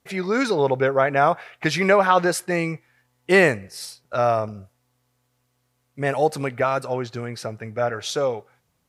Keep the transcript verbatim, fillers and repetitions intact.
if you lose a little bit right now, because you know how this thing ends. Um, man, ultimately, God's always doing something better. So